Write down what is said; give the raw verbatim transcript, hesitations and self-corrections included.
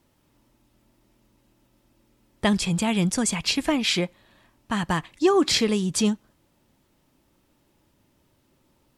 当全家人坐下吃饭时，爸爸又吃了一惊。